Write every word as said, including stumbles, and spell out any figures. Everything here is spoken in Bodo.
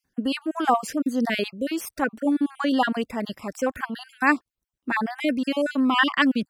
बे मलाव सोमजिनाय बै सिथाबब्रुं मैला मैथानि खाथियाव थांनाय नङा मानोना बियो मा आं